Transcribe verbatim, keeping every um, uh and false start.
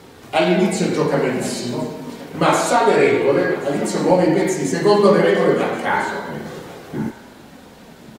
all'inizio gioca benissimo, ma sa le regole, all'inizio muove i pezzi secondo le regole da caso.